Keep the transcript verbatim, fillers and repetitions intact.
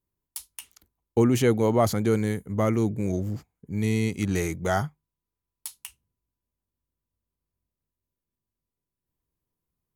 Olúṣẹ́gun Ọbásanjọ́ ní Balógun Òwu ní ilẹ̀ Ẹ̀gbá.